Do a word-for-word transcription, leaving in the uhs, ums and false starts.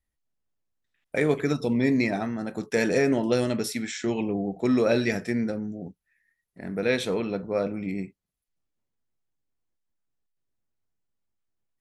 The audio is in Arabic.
ايوه كده، طمني يا عم، انا كنت قلقان والله وانا بسيب الشغل وكله قال لي هتندم و... يعني بلاش اقول لك بقى قالوا لي ايه.